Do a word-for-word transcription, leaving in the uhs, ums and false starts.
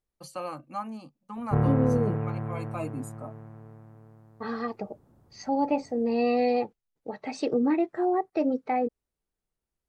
そしたら、何どんなう動物に生ん。まれ変わりたいですか？ああ、と、そうですね。私、生まれ変わってみたい